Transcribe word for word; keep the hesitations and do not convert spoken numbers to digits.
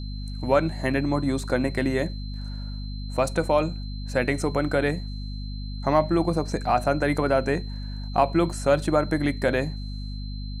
One handed mode use करने के लिए first of all settings open करें। हम आप लोगों को सबसे आसान तरीका बताते, आप लोग सर्च बार पे क्लिक करें,